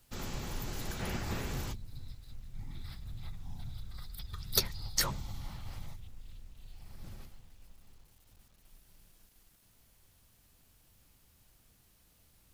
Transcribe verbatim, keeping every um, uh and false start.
gâteau.